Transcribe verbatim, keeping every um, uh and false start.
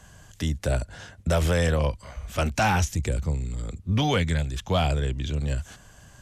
partita davvero fantastica con due grandi squadre, bisogna